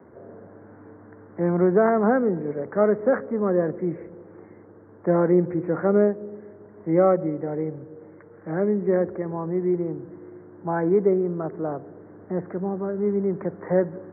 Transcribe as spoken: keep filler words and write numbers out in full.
امروزه هم همینجوره. کار سختی ما در پیش داریم، پیچ و خم زیادی داریم. به همین جهت که ما میبینیم مؤید این مطلب است که ما میبینیم که طب